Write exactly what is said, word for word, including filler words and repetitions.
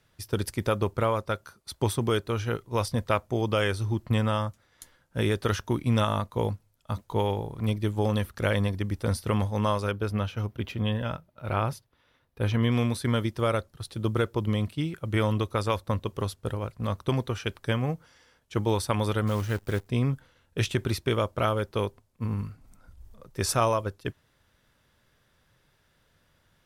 historicky tá doprava tak spôsobuje to, že vlastne tá pôda je zhutnená, je trošku iná ako, ako niekde voľne v krajine, kde by ten strom mohol naozaj bez našeho pričinenia rásť. Takže my mu musíme vytvárať proste dobré podmienky, aby on dokázal v tomto prosperovať. No a k tomuto všetkému, čo bolo samozrejme už aj predtým, ešte prispieva práve to, hm, tie sálavete.